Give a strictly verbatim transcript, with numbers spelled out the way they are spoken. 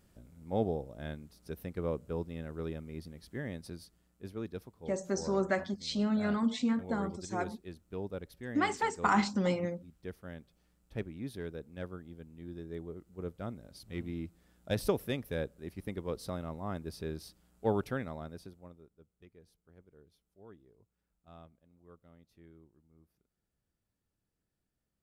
and mobile, and to think about building a really amazing experience is is really difficult que as for pessoas a daqui company like tinham e eu that. não tinha And what we're able tanto, to do is, sabe? is build that Mas experience and faz go to parte a também, né? completely different type of user that never even knew that they would would have done this. Maybe I still think that if you think about selling online, this is or returning online, this is one of the, the biggest prohibitors for you. Um, and we're going to remove